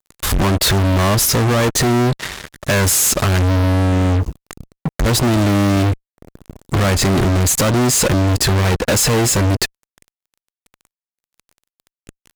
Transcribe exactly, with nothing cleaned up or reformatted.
want to master writing, as I'm personally writing in my studies. I need to write essays, I need to